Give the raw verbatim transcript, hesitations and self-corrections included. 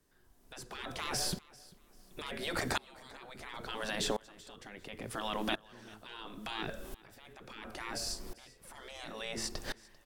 this podcast, maybe you could come, we can have a conversation, which I'm still trying to kick it for a little bit, um, but I feel like the podcast, for me at least,